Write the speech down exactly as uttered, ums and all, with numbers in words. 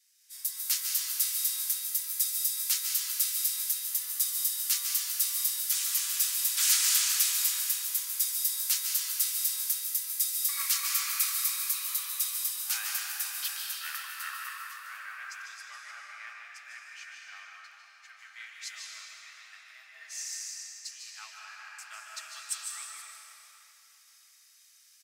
It's about two months of growth.